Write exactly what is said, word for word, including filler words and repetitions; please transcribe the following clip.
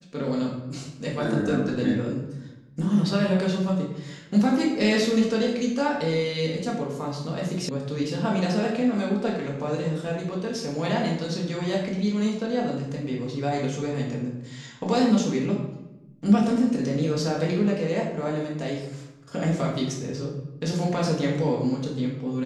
pero bueno, es bastante Ah, entretenido. okey. No, no sabes lo que es un fanfic. Un fanfic es una historia escrita eh, hecha por fans, ¿no? Es ficción. Pues tú dices, ah, mira, ¿sabes qué? No me gusta que los padres de Harry Potter se mueran, entonces yo voy a escribir una historia donde estén vivos y vas y lo subes a internet. O puedes no subirlo. Es bastante entretenido, o sea, película que veas, probablemente hay, hay fanfics de eso. Eso fue un pasatiempo mucho tiempo,